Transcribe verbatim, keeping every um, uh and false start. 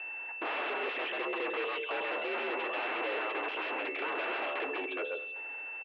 Außerdem wird außerdem momentan der Entwicklung eines Gebietes.